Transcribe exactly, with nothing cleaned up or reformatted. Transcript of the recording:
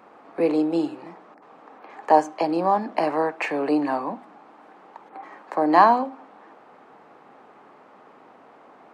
really mean? Does anyone ever truly know? For now,